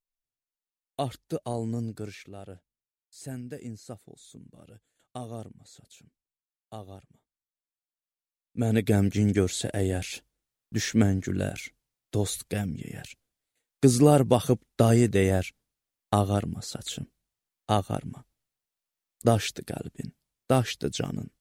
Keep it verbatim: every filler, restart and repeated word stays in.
Artdı alnın qırışları, səndə insaf olsun barı, ağarma saçım, ağarma. Məni qəmgin görsə əgər, düşmən gülər, dost qəm yeyər. Qızlar baxıb dayı deyər, ağarma saçım, ağarma. Daşdı qəlbin, daşdı canın.